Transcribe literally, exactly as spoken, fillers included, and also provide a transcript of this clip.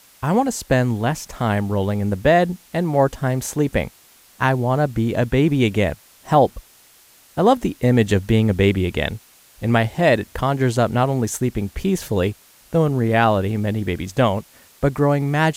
I want to spend less time rolling in the bed and more time sleeping. I want to be a baby again. Help. I love the image of being a baby again. In my head, it conjures up not only sleeping peacefully, though in reality many babies don't, but growing magically